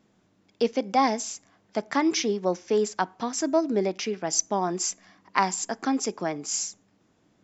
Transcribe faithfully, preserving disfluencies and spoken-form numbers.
If it does, the country will face a possible military response as a consequence.